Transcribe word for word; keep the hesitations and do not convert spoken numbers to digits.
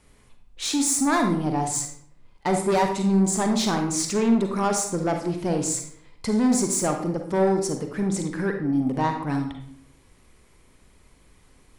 She's smiling at us as the afternoon sunshine streamed across the lovely face to lose itself in the folds of the crimson curtain in the background.